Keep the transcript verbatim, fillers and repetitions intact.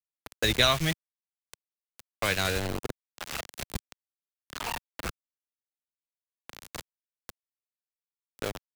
Did he get off me? Right now, I didn't.